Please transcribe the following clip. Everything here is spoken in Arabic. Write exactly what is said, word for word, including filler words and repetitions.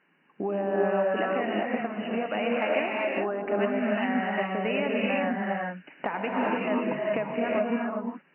وفي الاخر للاسف مش بيها باي حاجه. وكمان الهديه اللي تعبتني جدا كان فيها مجهود